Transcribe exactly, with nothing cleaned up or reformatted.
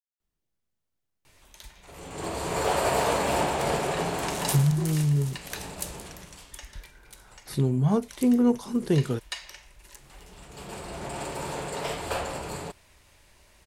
そのマーケティングの観点から